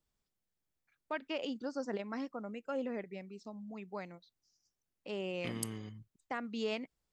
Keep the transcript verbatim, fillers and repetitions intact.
porque incluso salen más económicos y los Airbnb son muy buenos. Eh, Mm, También